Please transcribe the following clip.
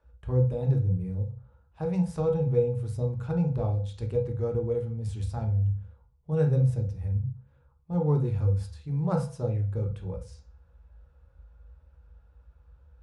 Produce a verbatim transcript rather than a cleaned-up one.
Toward the end of the meal, having sought in vain for some cunning dodge to get the goat away from Mister Simon, one of them said to him, "My worthy host, you must sell your goat to us."